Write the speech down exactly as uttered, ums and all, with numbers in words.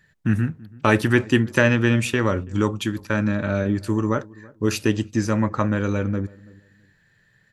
Hı hı. Takip ettiğim bir tane benim şey var. Vlogcu bir tane e, YouTuber var. O işte gittiği zaman kameralarına